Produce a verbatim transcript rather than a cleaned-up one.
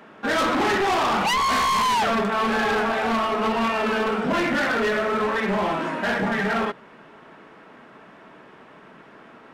twenty-one.